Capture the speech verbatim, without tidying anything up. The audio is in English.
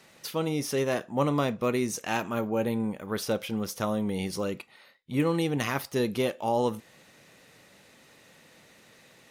It's funny you say that. One of my buddies at my wedding reception was telling me, he's like, you don't even have to get all of